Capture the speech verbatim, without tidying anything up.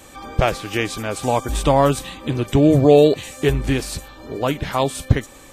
Pastor Jason S. Lockett stars in the dual role in this Lighthouse picture.